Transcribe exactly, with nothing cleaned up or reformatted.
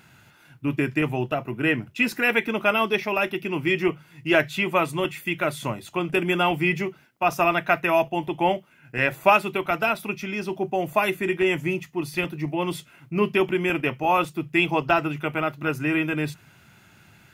do T T voltar pro Grêmio? Te inscreve aqui no canal, deixa o like aqui no vídeo e ativa as notificações. Quando terminar o vídeo, passa lá na K T O ponto com, é, faz o teu cadastro, utiliza o cupom Pfeiffer e ganha vinte por cento de bônus no teu primeiro depósito. Tem rodada de Campeonato Brasileiro ainda nesse...